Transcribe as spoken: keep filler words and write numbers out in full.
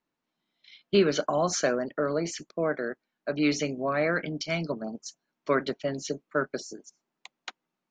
He was also an early supporter of using wire entanglements for defensive purposes.